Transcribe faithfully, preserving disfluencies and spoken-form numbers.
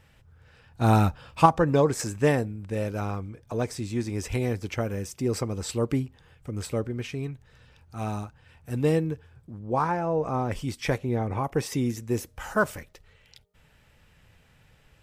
Uh, Hopper notices then that um, Alexei's using his hands to try to steal some of the Slurpee from the Slurpee machine. Uh, and then while uh, he's checking out, Hopper sees this perfect